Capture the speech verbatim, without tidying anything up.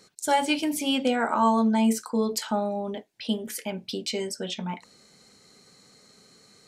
So as you can see, they are all nice cool tone pinks and peaches, which are my